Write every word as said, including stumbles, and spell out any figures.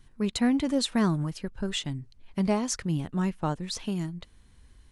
Return to this realm with your potion, and ask me at my father's hand.